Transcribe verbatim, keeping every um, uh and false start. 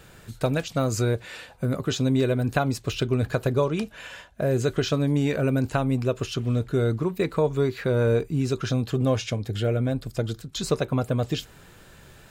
taneczna z określonymi elementami z poszczególnych kategorii, z określonymi elementami dla poszczególnych grup wiekowych i z określoną trudnością tychże elementów, także czysto taka matematyczna.